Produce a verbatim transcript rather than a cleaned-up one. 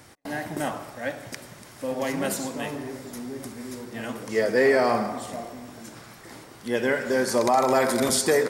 Knock him out, right? But why are you messing with me? You know? Yeah, they, um, yeah, there, there's a lot of lags. We're going to stay.